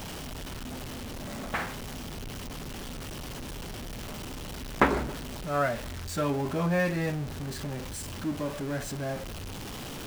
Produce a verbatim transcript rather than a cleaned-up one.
Alright, so we'll go ahead and I'm just going to scoop up the rest of that